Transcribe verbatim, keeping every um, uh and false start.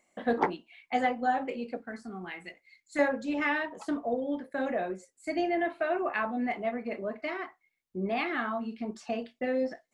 hook me, as I love that you could personalize it. So do you have some old photos sitting in a photo album that never get looked at? Now you can take those